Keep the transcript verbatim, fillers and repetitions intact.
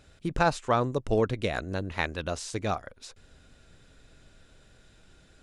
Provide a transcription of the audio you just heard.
He passed round the port again and handed us cigars.